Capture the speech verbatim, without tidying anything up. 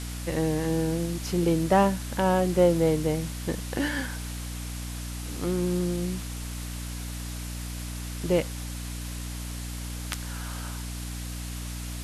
음, 질린다? 아, 네네네. 음, 네.